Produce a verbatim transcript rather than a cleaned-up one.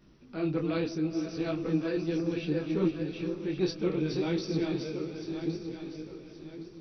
under license in the Indian Ocean should register the license.